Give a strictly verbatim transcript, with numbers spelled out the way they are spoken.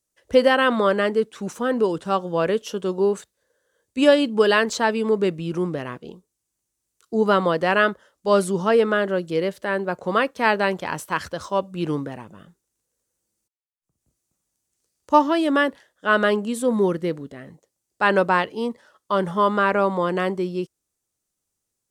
پدرم مانند طوفان به اتاق وارد شد و گفت بیایید بلند شویم و به بیرون برویم. او و مادرم بازوهای من را گرفتند و کمک کردند که از تخت خواب بیرون بروم. پاهای من غم‌انگیز و مرده بودند. بنابراین آنها مرا مانند یک